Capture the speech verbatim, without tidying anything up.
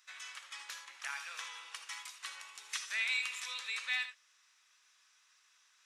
I know things will be better.